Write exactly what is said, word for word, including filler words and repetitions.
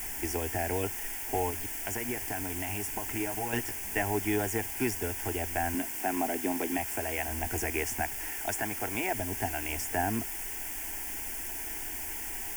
Zoltáról, hogy az egyértelmű, hogy nehéz paklia volt, de hogy ő azért küzdött, hogy ebben fennmaradjon, vagy megfeleljen ennek az egésznek. Aztán, amikor mélyebben utána néztem,